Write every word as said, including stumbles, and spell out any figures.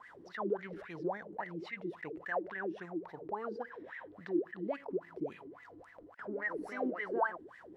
Sur Module Frison, à l'issue du spectacle, je vous propose de l'écouter. Merci.